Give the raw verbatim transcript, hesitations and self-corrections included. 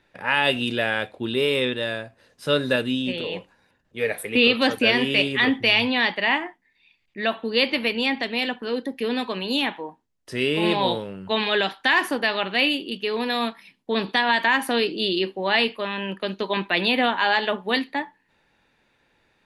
Águila, Culebra, Sí, Soldadito. Yo era feliz con sí, los pues sí, antes, soldaditos. antes, Mm. años atrás, los juguetes venían también en los productos que uno comía, pues. Sí, Como, pues. como los tazos, ¿te acordáis? Y que uno juntaba tazos y, y jugáis con, con tu compañero a dar los vueltas.